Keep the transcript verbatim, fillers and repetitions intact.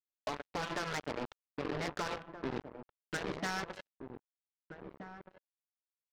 of quantum mechanics, the electronic field, Pranishtha